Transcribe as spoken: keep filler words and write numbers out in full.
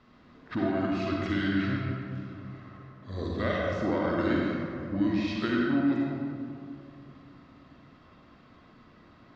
joyous occasion. Uh, that Friday was April